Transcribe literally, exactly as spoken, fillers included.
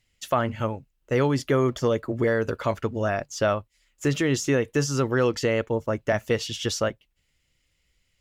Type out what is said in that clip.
find home. They always go to like where they're comfortable at. So it's interesting to see like this is a real example of like that fish is just like